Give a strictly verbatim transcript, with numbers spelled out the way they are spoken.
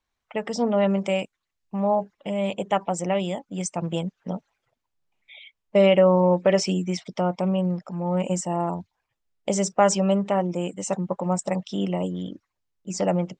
Creo que son obviamente como eh, etapas de la vida y están bien, ¿no? Pero, pero sí disfrutaba también como esa, ese espacio mental de, de estar un poco más tranquila y, y solamente